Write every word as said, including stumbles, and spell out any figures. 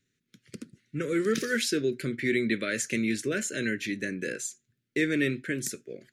No irreversible computing device can use less energy than this, even in principle.